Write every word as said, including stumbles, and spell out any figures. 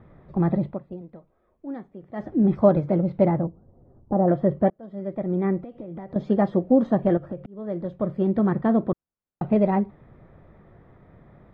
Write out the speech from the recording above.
dos coma tres por ciento, unas cifras mejores de lo esperado. Para los expertos es determinante que el dato siga su curso hacia el objetivo del dos por ciento marcado por la Federal